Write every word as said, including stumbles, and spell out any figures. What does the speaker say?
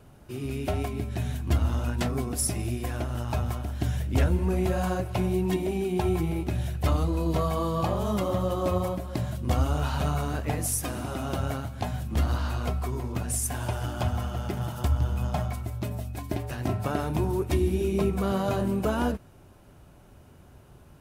Manusia yang meyakini Allah Maha Esa, Maha Kuasa. Tanpamu iman bagi